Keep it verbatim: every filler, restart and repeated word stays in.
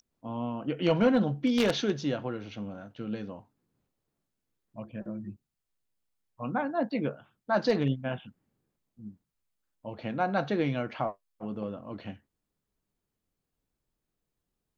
哦，有有没有那种毕业设计啊，或者是什么的，就是那种？OK OK。哦，那那这个那这个应该是，嗯，OK，那那这个应该是差不多的。OK。